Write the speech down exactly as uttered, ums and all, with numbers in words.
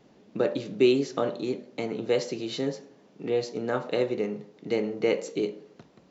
but if based on it and investigations there's enough evidence then that's it